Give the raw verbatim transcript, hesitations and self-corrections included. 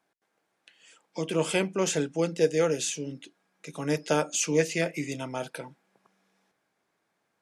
Otro ejemplo es el puente de Øresund, que conecta Suecia y Dinamarca.